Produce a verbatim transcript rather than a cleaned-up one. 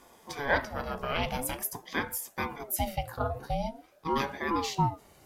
Todt war dabei der sechste Platz beim Pacific Grand Prix im japanischen